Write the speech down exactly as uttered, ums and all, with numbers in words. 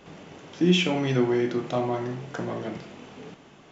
Please Show Me The Way to Taman Kembangan